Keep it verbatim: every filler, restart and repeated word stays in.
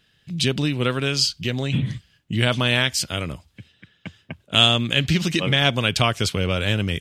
Ghibli, whatever it is, Gimli. You have my axe. I don't know. Um, and people get mad when I talk this way about anime.